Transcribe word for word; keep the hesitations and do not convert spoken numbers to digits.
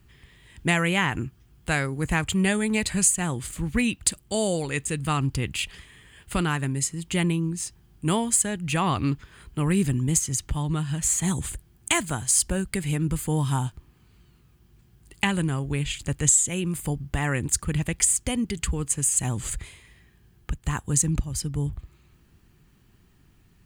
Marianne, though without knowing it herself, reaped all its advantage, for neither Missus Jennings, nor Sir John, nor even Missus Palmer herself ever spoke of him before her. Elinor wished that the same forbearance could have extended towards herself, but that was impossible.